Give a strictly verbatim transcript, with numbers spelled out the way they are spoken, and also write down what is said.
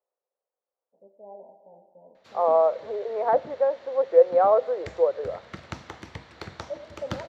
我就花两三天。呃，你你还去跟师傅学，你要自己做这个？哎，怎么